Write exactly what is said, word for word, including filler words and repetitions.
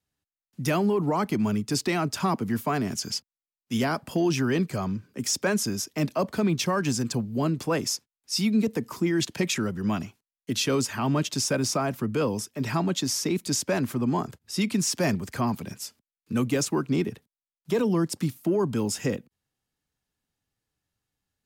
Download Rocket Money to stay on top of your finances. The app pulls your income, expenses, and upcoming charges into one place, so you can get the clearest picture of your money. It shows how much to set aside for bills and how much is safe to spend for the month, so you can spend with confidence. No guesswork needed. Get alerts before bills hit